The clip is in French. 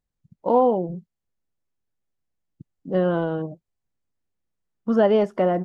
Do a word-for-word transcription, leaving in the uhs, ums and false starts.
Oh, euh, vous allez escalader